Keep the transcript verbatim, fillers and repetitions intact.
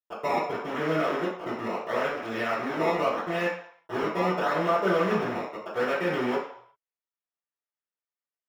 A to se můžeme na úvod schudnout, ale já vnímám vlastně, že do toho trávu máte velmi dno. To je také důvod,